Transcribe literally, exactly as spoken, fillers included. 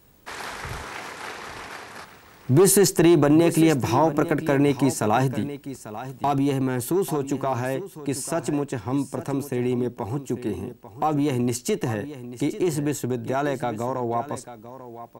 विश्व स्त्री बनने के लिए भाव प्रकट करने की सलाह दी। अब यह महसूस हो चुका है कि सचमुच हम प्रथम श्रेणी में पहुंच चुके हैं। अब यह निश्चित है कि इस विश्वविद्यालय का गौरव वापस